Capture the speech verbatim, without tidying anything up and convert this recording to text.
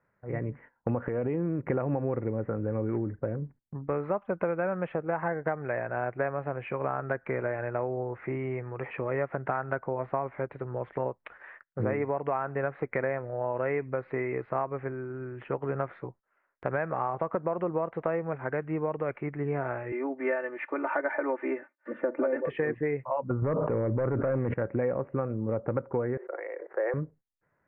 يعني هما خيارين كلاهما مر مثلا زي ما بيقولوا، فاهم؟ بالظبط، انت دايما مش هتلاقي حاجة كاملة. يعني هتلاقي مثلا الشغل عندك كده، يعني لو في مريح شوية فانت عندك هو صعب في حتة المواصلات. زي مم. برضو عندي نفس الكلام، هو قريب بس صعب في الشغل نفسه. تمام. اعتقد برضو البارت تايم والحاجات دي برضو اكيد ليها عيوب، يعني مش كل حاجة حلوة فيها. مش ولا هتلاقي انت برضه. شايف ايه؟ اه بالظبط، هو البارت تايم مش هتلاقي اصلا مرتبات كويسه يعني، فاهم؟